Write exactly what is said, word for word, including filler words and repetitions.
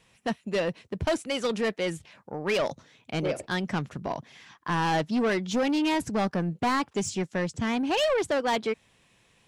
the the postnasal drip is real and real. It's uncomfortable. Uh, if you are joining us, welcome back. This is your first time. Hey, we're so glad you're